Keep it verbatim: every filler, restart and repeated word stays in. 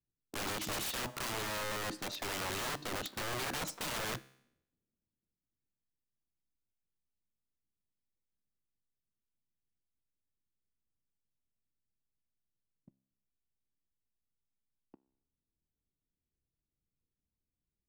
A gente deixar o carro no estacionamento, eu acho que não vai gastar, né?